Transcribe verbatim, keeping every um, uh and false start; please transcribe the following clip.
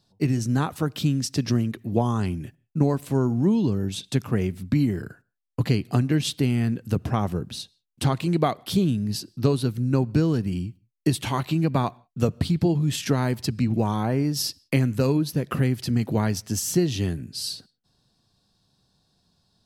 It is not for kings to drink wine, nor for rulers to crave beer. Okay, understand the Proverbs. Talking about kings, those of nobility, is talking about the people who strive to be wise and those that crave to make wise decisions.